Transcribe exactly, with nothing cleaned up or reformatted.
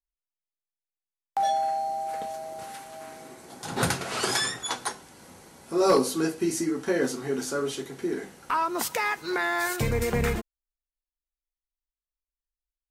Hello, Smith P C Repairs. I'm here to service your computer. I'm a scat man.